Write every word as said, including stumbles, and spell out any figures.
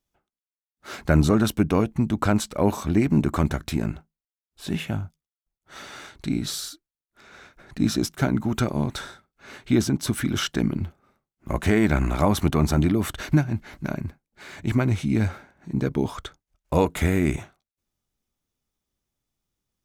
»Dann soll das bedeuten, du kannst auch Lebende kontaktieren?« »Sicher. Dies, dies ist kein guter Ort. Hier sind zu viele Stimmen.« »Okay, dann raus mit uns an die Luft.« »Nein, nein, ich meine hier, in der Bucht.« »Okay.«